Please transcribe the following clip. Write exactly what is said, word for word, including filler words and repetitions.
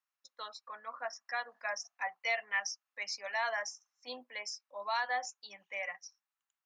arbustos con hojas caducas, alternas, pecioladas, simples, ovadas y enteras.